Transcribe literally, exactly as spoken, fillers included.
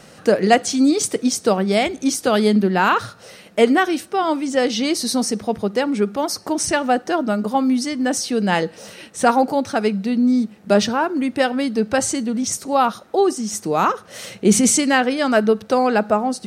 latiniste, historienne, historienne de l'art. Elle n'arrive pas à envisager, ce sont ses propres termes, je pense, conservateur d'un grand musée national. Sa rencontre avec Denis Bajram lui permet de passer de l'histoire aux histoires, et ses scénarios, en adoptant l'apparence du